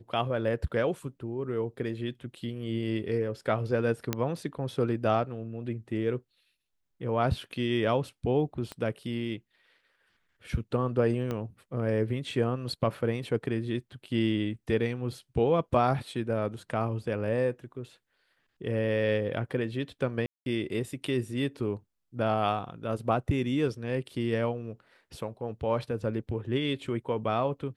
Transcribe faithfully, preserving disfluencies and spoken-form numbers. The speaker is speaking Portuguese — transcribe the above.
o carro elétrico é o futuro. Eu acredito que eh, os carros elétricos vão se consolidar no mundo inteiro. Eu acho que aos poucos, daqui chutando aí eh, vinte anos para frente, eu acredito que teremos boa parte da, dos carros elétricos. Eh, acredito também que esse quesito da, das baterias, né, que é um, são compostas ali por lítio e cobalto,